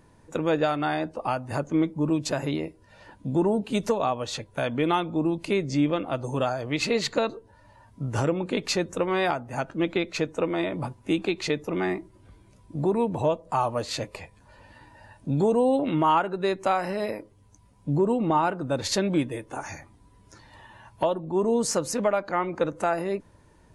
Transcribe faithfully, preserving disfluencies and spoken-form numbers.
क्षेत्र में जाना है तो आध्यात्मिक गुरु चाहिए। गुरु की तो आवश्यकता है, बिना गुरु के जीवन अधूरा है। विशेषकर धर्म के क्षेत्र में, आध्यात्म के क्षेत्र में, भक्ति के क्षेत्र में गुरु बहुत आवश्यक है। गुरु मार्ग देता है, गुरु मार्गदर्शन भी देता है, और गुरु सबसे बड़ा काम करता है